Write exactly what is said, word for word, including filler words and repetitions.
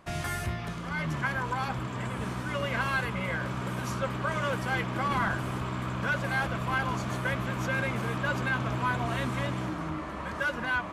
Ride's kind of rough and it is really hot in here. But this is a prototype car. It doesn't have the final suspension settings and it doesn't have the final engine. It doesn't have